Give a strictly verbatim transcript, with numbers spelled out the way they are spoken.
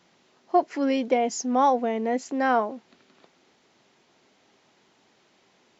hopefully there is more awareness now